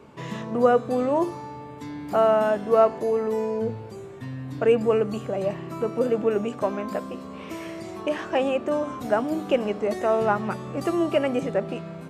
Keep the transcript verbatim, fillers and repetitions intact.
dua puluh ribu lebih lah ya, dua puluh ribu lebih komen. Tapi ya kayaknya itu gak mungkin gitu ya, terlalu lama. Itu mungkin aja sih, tapi